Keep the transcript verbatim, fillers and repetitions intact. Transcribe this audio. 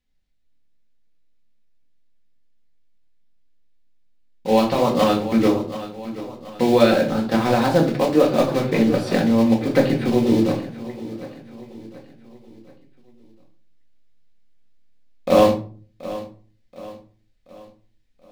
هو طبعًا آه الفندق هو ما أنت على حسب بتقضّي وقت أكبر فين، بس يعني هو المفروض تكييف في كل أوضة. آه.